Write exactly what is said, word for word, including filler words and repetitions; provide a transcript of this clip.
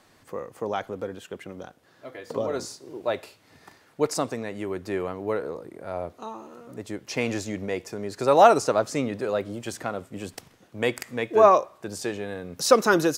for, for lack of a better description of that. Okay, so but, what is, like, what's something that you would do? I mean, what uh, uh, that you changes you'd make to the music? Because a lot of the stuff I've seen you do, like you just kind of you just make make the, well, the decision and. Sometimes it's